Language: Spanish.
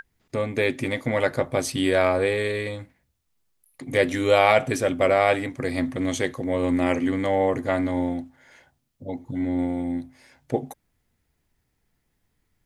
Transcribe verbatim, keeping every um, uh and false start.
donde tiene como la capacidad de, de ayudar, de salvar a alguien, por ejemplo, no sé, como donarle un órgano o como... po-